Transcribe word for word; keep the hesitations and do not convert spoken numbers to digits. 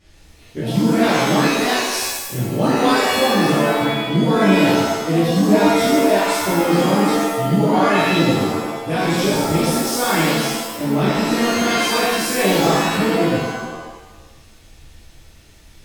If you have one X and one Y chromosome, you are a male. And if you have two X chromosomes, you are a female. That is just basic science, and like the Democrats like to say about COVID,